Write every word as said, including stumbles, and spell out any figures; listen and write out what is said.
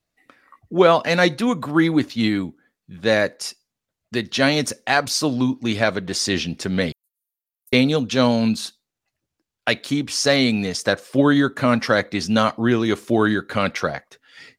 Well, and I do agree with you that the Giants absolutely have a decision to make. Daniel Jones, I keep saying this, that four-year contract is not really a four-year contract.